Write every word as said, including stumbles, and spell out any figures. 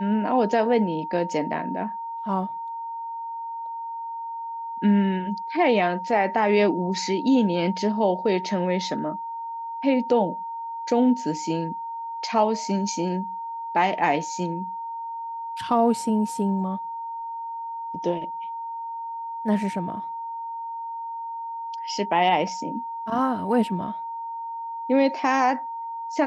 嗯，那我再问你一个简单的。好，嗯，太阳在大约五十亿年之后会成为什么？黑洞、中子星、超新星、白矮星？超新星吗？不对，那是什么是白矮星，啊？为什么？因为它